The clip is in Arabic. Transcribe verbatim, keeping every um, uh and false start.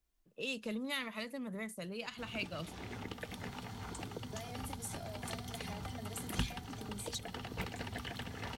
ايه، كلميني عن رحلات المدرسة اللي هي احلى حاجة اصلا. لا يا بنتي، بس آه، فعلا رحلات المدرسة دي حاجة ما تتنسيش بقى.